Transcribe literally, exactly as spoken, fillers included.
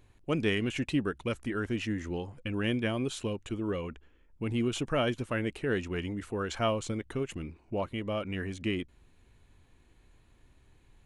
One day Mister Tebrick left the earth as usual and ran down the slope to the road, when he was surprised to find a carriage waiting before his house and a coachman walking about near his gate.